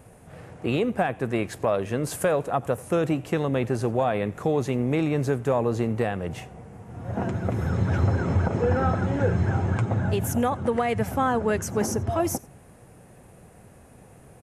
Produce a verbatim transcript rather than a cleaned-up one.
The impact of the explosions felt up to thirty kilometres away and causing millions of dollars in damage. It's not the way the fireworks were supposed to.